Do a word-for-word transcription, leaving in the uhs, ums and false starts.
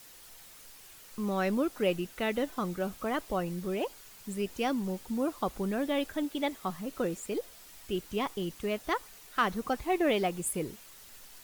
মই মোৰ ক্ৰেডিট কাৰ্ডত সংগ্ৰহ কৰা পইণ্টবোৰে যেতিয়া মোক মোৰ সপোনৰ গাড়ীখন কিনাত সহায় কৰিছিল তেতিয়া এইটো এটা সাধুকথাৰ দৰে লাগিছিল।